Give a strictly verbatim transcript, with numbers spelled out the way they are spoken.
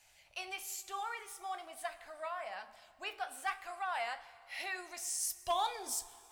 In this story this morning with Zechariah, we've got Zechariah who responds